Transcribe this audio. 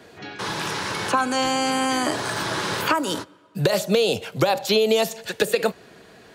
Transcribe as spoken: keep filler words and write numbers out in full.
저는 산이. That's me, rap genius, the second